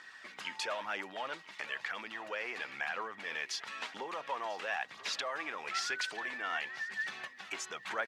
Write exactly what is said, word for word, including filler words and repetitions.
You tell them how you want them, and they're coming your way in a matter of minutes. Load up on all that, starting at only six forty-nine. It's the breakfast.